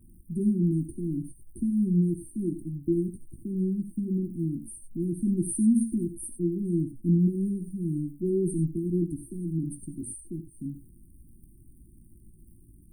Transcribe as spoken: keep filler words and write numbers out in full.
During my class, carrying my shirt of black, clean human ants, while from the same depths arose a mile high, rose and battered the fragments to destruction.